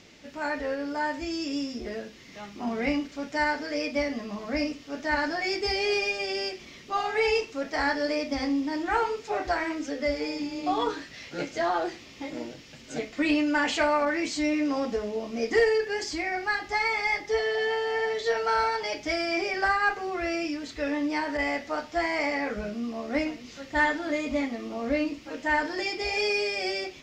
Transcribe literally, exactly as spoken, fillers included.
La vie, mon ring for taddly den, mon ring for taddly day, mon ring for taddly den, and rum four times a day. Oh, c'est ça. J'ai pris ma charrue sur mon dos, mes deux bœufs sur ma tête, je m'en étais labouré jusqu'il n'y avait pas terre. Mon ring for taddly den, mon ring for taddly day.